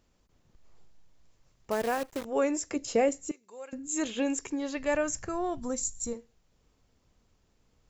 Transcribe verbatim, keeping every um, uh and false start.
парад воинской части город дзержинск нижегородской области